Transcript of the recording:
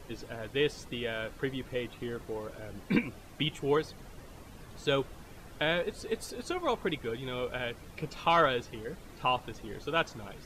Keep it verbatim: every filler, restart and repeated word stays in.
is uh, this, the uh, preview page here for um, Beach Wars. So uh, it's it's it's overall pretty good. You know, uh, Katara is here, Toph is here, so that's nice.